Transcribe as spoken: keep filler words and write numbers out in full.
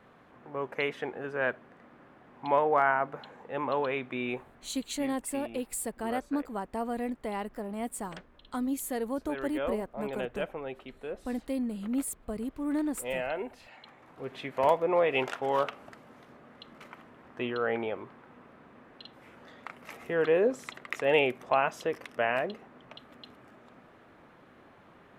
Location is at Moab, M O A B. शिक्षणाचं एक सकारात्मक वातावरण तयार करण्याचा आम्ही सर्वतोपरी प्रयत्न करतो, पण ते नेहमीच परिपूर्ण नसते. And what you've all been waiting for, the uranium. Here it is. It's in a plastic bag.